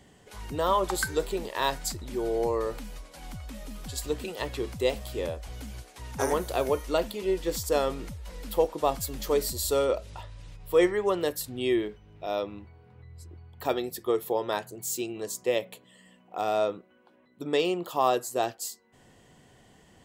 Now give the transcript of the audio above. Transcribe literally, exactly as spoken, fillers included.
Now just looking at your just looking at your deck here, I want I would like you to just um, talk about some choices. So for everyone that's new um, coming into Goat format and seeing this deck, um, the main cards that